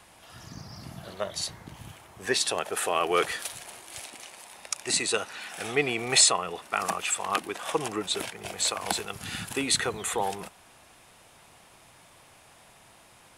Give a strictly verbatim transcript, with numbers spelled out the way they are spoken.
and that's this type of firework. This is a, a mini missile barrage fire with hundreds of mini missiles in them. These come from